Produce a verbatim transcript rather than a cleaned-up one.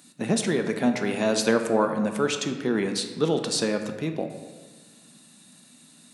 The history of the country has, therefore, in the first two periods, little to say of the people.